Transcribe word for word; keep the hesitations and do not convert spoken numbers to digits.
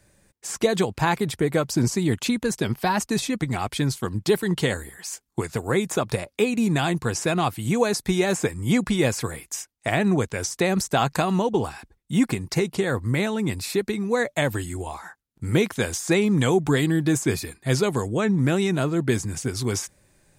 Schedule package pickups and see your cheapest and fastest shipping options from different carriers, with rates up to eighty-nine percent off U S P S and U P S rates. And with the Stamps dot com mobile app, you can take care of mailing and shipping wherever you are. Make the same no-brainer decision as over one million other businesses with